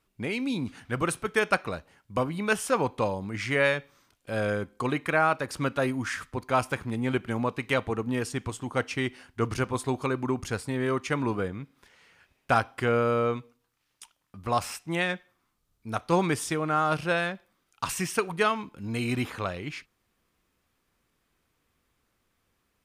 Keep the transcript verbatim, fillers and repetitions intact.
Nejmíň, nebo respektive takhle. Bavíme se o tom, že eh, kolikrát, jak jsme tady už v podcastech měnili pneumatiky a podobně, jestli posluchači dobře poslouchali, budou přesně vědět, o čem mluvím, tak eh, vlastně na toho misionáře asi se udělám nejrychlejš.